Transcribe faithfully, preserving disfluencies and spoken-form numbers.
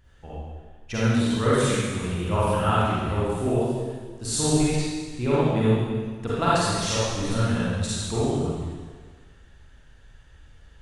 Jones's grocery for he had often argued held forth, the sawpit, the old mill, the blacksmith shop of his owner, Mister Baldwin.